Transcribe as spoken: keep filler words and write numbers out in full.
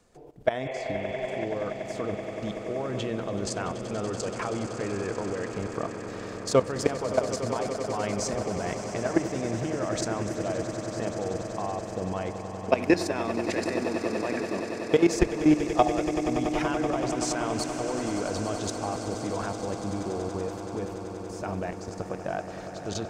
banks for sort of the origin of the sound. In other words, like how you created it or where it came from. So for example, I've got this mic line sample bank, and everything in here are sounds that I've sampled off the mic. Like this sound that I sampled from the microphone. Basically, uh, we categorize the sounds for you as much as possible so you don't have to like noodle with, with sound banks and stuff like that. So there's a